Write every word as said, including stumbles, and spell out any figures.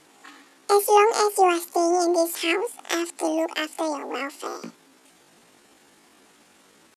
As long as you are staying in this house, I have to look after your welfare.